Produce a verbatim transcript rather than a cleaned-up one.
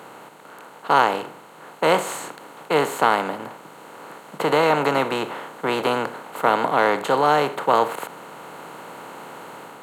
Hi, this is Simon. Today I'm going to be reading from our July twelfth